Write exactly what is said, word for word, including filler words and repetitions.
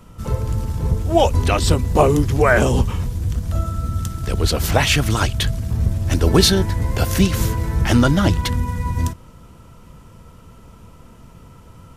What doesn't bode well? There was a flash of light, and the wizard, the thief, and the knight